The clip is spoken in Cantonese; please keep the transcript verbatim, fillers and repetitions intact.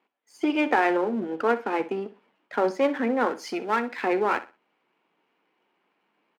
司機大佬唔該快啲，頭先喺牛池灣啟華